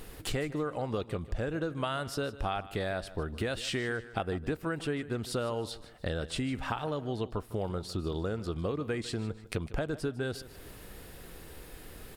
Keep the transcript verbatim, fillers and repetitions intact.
Kegler on the Competitive Mindset Podcast, where guests share how they differentiate themselves and achieve high levels of performance through the lens of motivation, competitiveness,